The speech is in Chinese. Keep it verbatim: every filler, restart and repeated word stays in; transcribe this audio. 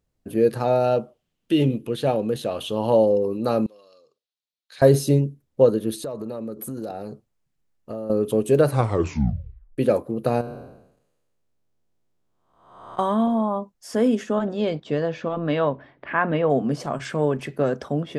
感觉它并不像我们小时候那么开心，或者就笑的那么自然。呃，总觉得他还是比较孤单。哦，所以说你也觉得说没有他没有我们小时候这个同学